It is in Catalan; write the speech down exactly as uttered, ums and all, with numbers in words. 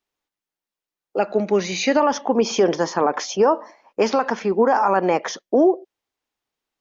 La composició de les comissions de selecció és la que figura a l'annex u.